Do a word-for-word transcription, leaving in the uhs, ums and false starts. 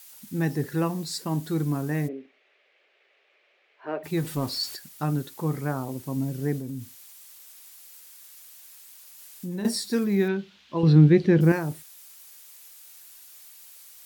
met de glans van tourmalet. Haak je vast aan het koraal van mijn ribben. Nestel je als een witte raaf